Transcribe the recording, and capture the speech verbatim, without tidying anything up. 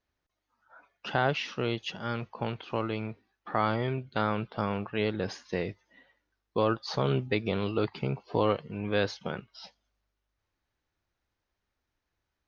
Cash-rich and controlling prime downtown real estate, Goldson began looking for investments.